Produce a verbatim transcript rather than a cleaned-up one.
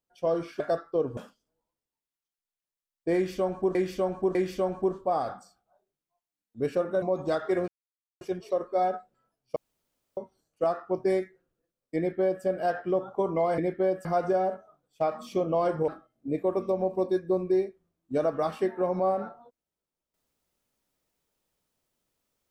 ছয়শো একাত্তর ভাগ তেইশ রংপুর তেইশ রংপুর তেইশ রংপুর পাঁচ বেসরকারি মোহাম্মদ জাকির হোসেন সরকার ট্রাক প্রতীক তিনি পেয়েছেন এক লক্ষ নয় তিনি পেয়েছেন হাজার সাতশো নয় ভোট। নিকটতম প্রতিদ্বন্দ্বী জনাব রাশিক রহমান